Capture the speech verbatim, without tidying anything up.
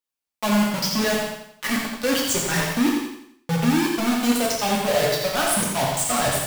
und hier einfach durchzuhalten, wie dieser Traum für ältere Rassentraums da ist.